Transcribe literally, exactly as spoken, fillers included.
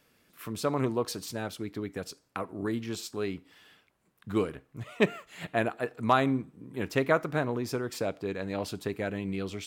From someone who looks at snaps week to week, that's outrageously good. And mine, you know, take out the penalties that are accepted, and they also take out any kneels or